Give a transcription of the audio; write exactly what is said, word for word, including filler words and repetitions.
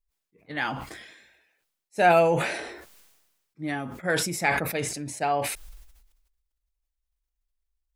you know. So, you know, Percy sacrificed himself.